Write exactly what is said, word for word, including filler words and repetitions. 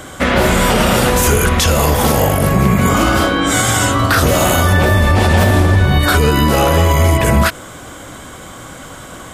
Fütterung, kranke Leiden.